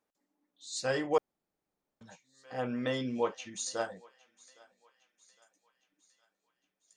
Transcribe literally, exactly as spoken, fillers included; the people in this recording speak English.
Say what and mean what you say.